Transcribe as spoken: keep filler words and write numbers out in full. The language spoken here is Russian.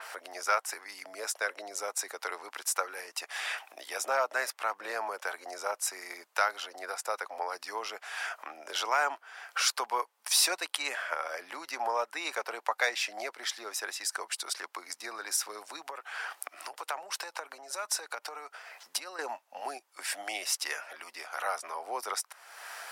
организации и местной организации, которую вы представляете. Я знаю, одна из проблем этой организации также недостаток молодежи. Желаем, чтобы все-таки люди молодые, которые пока еще не пришли во Всероссийское общество слепых, сделали свой выбор, ну, потому что это организация, которую делаем мы вместе, люди разного возраста.